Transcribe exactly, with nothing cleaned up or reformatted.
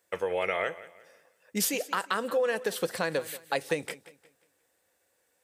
Number one are? You see, I, I'm going at this with kind of, I think,